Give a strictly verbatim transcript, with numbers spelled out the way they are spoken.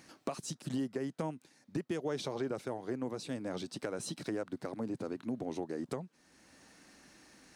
particulier. Gaëtan Desperrois est chargé d'affaires en rénovation énergétique à la S I C Réhab de Carmont. Il est avec nous. Bonjour Gaëtan.